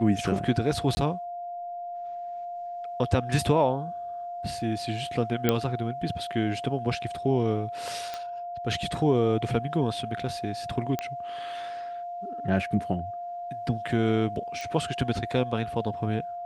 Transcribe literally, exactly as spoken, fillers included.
Oui, Je c'est trouve vrai. que Dressrosa, en termes d'histoire, hein, c'est c'est juste l'un des meilleurs arcs de One Piece parce que justement, moi je kiffe trop. Euh, bah, je kiffe trop euh, Doflamingo, hein, ce mec-là, c'est c'est trop le goût, tu vois. Ah, je comprends. Donc, euh, bon, je pense que je te mettrais quand même Marineford en premier.